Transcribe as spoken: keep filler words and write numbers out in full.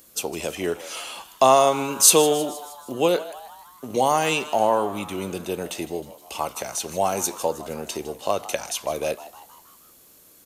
That's what we have here. Um, so what, why are we doing the Dinner Table Podcast? And why is it called the Dinner Table Podcast? Why that